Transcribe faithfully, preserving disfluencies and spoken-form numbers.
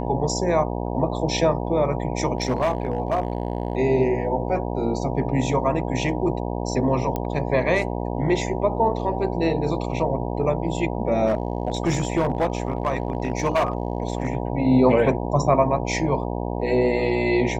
commencé à m'accrocher un peu à la culture du rap et au rap. Et en fait, euh, ça fait plusieurs années que j'écoute. C'est mon genre préféré, mais je suis pas contre en fait les, les autres genres de la musique. Bah, lorsque je suis en boîte, je veux pas écouter du rap. Lorsque je suis en Ouais. fait face à la nature et je